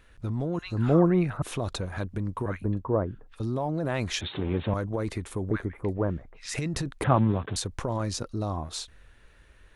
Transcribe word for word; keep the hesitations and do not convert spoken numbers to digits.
The morning, the morning flutter had been great, had been great. For long and anxiously as I had waited for waited for Wemmick, his hint had come like a surprise at last.